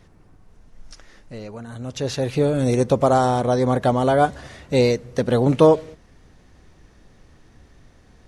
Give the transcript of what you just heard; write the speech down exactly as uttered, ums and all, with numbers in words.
Eh, buenas noches, Sergio, en directo para Radio Marca Málaga. Eh, te pregunto,